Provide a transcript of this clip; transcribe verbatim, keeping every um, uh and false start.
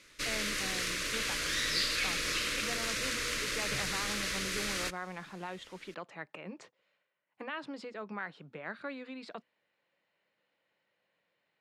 En um, heel vaak oh. Ik ben dan ook heel benieuwd of jij de ervaringen van de jongeren waar we naar gaan luisteren, of je dat herkent. En naast me zit ook Maartje Berger, juridisch adviseur.